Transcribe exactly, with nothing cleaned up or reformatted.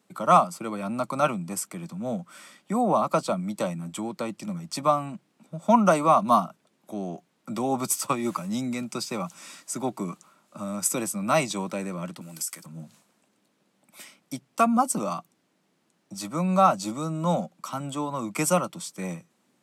からそれはやんなくなるんですけれども、要は赤ちゃんみたいな状態っていうのが一番本来はまあこう動物というか人間としてはすごくストレスのない状態ではあると思うんですけども、一旦まずは自分が自分の感情の受け皿として